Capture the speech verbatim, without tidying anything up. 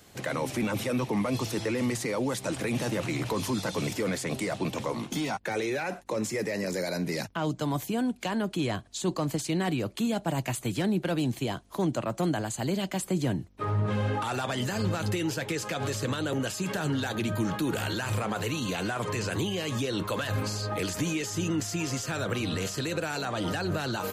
Cano, financiando con Banco C T L M S A U hasta el treinta de abril. Consulta condiciones en kia punto com. Kia, calidad con siete años de garantía. Automoción Cano Kia, su concesionario Kia para Castellón y provincia. Junto Rotonda La Salera, Castellón. A la Vall d'Alba tens aquest cap de setmana una cita amb l'agricultura, la ramaderia, l'artesania i el comerç. Els dies cinc, sis i set d'abril es celebra a la Vall d'Alba la